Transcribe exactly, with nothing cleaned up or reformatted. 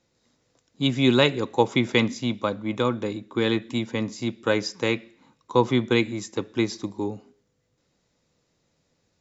If you like your coffee fancy but without the equality fancy price tag, Coffee Break is the place to go.